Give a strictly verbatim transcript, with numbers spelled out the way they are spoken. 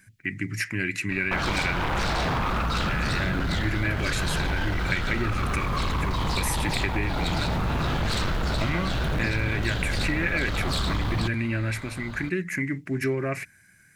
Bir, bir buçuk milyar, iki milyara yakın herhalde. Yani yürümeye başlasa herhalde bir kayka gelir. Çok basit ülke değil bunlar. Ama e, ya Türkiye'ye evet çok hani birilerinin yanaşması mümkün değil. Çünkü bu coğrafya